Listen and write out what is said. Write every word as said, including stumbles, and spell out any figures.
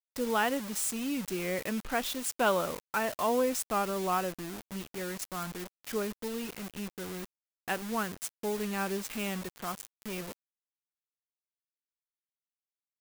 "Delighted to see you, dear, and precious fellow. I always thought a lot of you," Mitya responded, joyfully and eagerly, at once holding out his hand across the table.